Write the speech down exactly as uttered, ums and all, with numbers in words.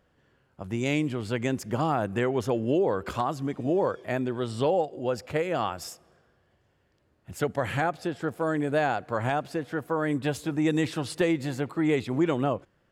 of the angels against God. There was a war, cosmic war, and the result was chaos. And so perhaps it's referring to that. Perhaps it's referring just to the initial stages of creation. We don't know.